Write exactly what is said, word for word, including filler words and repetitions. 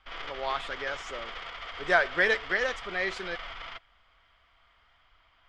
in the wash, I guess. So, but yeah, great, great explanation.